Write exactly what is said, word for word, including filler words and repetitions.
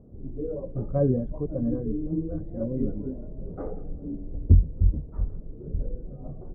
Sukalde askotan erabiltzen da xaboi hori.